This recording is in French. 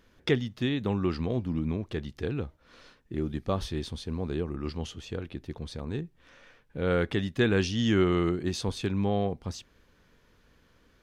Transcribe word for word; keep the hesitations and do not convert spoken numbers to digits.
qualité dans le logement, d'où le nom Qualitel. Et au départ, c'est essentiellement d'ailleurs le logement social qui était concerné. Euh, Qualitel agit euh, essentiellement, principalement,